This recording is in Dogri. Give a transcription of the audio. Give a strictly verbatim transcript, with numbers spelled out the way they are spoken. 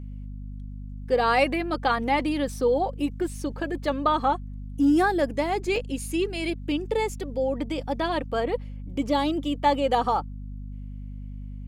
कराए दे मकानै दी रसोऽ इक सुखद चंभा हा, इ'यां लगदा ऐ जे इस्सी मेरे पिंटरैस्ट बोर्ड दे अधार पर डिजाइन कीता गेदा हा!